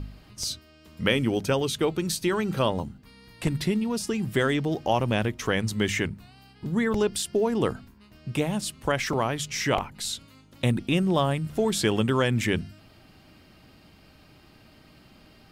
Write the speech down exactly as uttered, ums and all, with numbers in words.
Manual telescoping steering column, continuously variable automatic transmission, rear lip spoiler, gas pressurized shocks, and inline four-cylinder engine.